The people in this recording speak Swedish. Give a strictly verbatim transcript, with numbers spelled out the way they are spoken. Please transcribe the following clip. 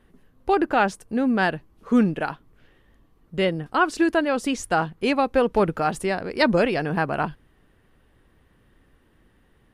Podcast nummer hundra. Den avslutande och sista Eva Pöll podcast. Jag, jag börjar nu här bara.